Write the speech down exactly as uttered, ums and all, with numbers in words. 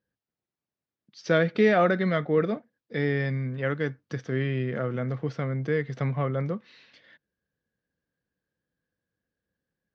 ¿Sabes qué? Ahora que me acuerdo, en- y ahora que te estoy hablando justamente, que estamos hablando,